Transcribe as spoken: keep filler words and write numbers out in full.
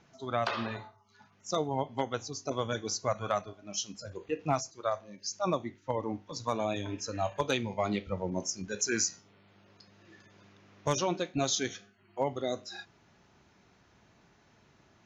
radnych, co wobec ustawowego składu rady wynoszącego piętnastu radnych stanowi kworum pozwalające na podejmowanie prawomocnych decyzji. Porządek naszych obrad